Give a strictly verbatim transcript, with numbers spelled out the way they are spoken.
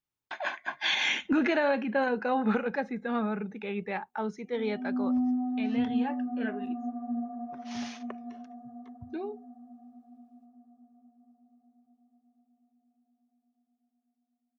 Guk erabakita daukagu borroka sistema barrutik egitea, auzitegietako helegiak erabiliz.